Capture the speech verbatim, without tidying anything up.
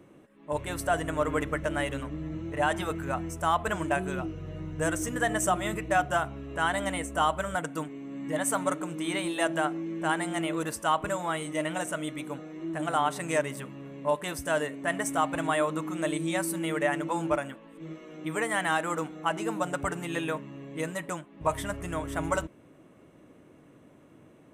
Okay ഉസ്താദിൻ്റെ മറുപടി പെട്ടെന്നായിരുന്നു. രാജിവെക്കുക, സ്ഥാപനമുണ്ടാക്കുക. ദർസിന് തന്നെ സമയം കിട്ടാത്ത താനെങ്ങനെ സ്ഥാപനം നടത്തും? ജനസമ്പർക്കം തീരെയില്ലാത്ത താനെങ്ങനെ ഒരു സ്ഥാപനവുമായി ജനങ്ങളെ സമീപിക്കും? തങ്ങൾ ആശങ്ക അറിയിച്ചു. ഓക്കെ ഉസ്താദ് തൻ്റെ സ്ഥാപനമായ ഒതുക്കുന്ന ലിഹിയാസുന്നയുടെ അനുഭവം പറഞ്ഞു. ഇവിടെ ഞാൻ ആരോടും അധികം ബന്ധപ്പെടുന്നില്ലല്ലോ, എന്നിട്ടും ഭക്ഷണത്തിനോ ശമ്പള